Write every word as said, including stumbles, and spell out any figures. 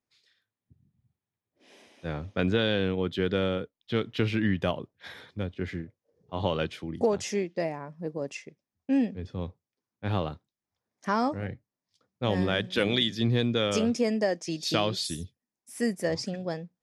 对啊，反正我觉得就就是遇到了，那就是好好来处理它。过去，对啊，会过去。嗯，没错，还好啦。好， right. 那我们来整理今天的今天的几题消息，四则新闻。